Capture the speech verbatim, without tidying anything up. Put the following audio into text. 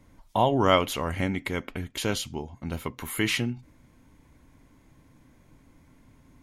All routes are handicap accessible and have a provision